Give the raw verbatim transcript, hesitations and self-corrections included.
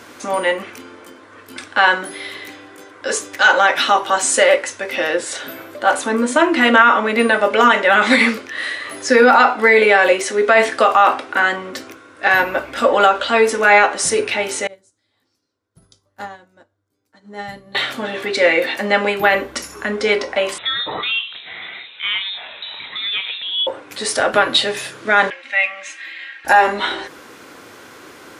this morning um, at like half past six because that's when the sun came out and we didn't have a blind in our room. So we were up really early, so we both got up and um, put all our clothes away out the suitcases. Um, and then, what did we do? And then we went and did a just a bunch of random things. Um,